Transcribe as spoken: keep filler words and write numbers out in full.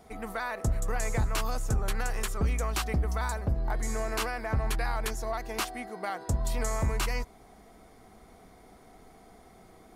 Divided, bro ain't got no hustle or nothing, so he gon' stick to violence. I be knowing the rundown, I'm doubting, so I can't speak about it. She know I'm a gangster.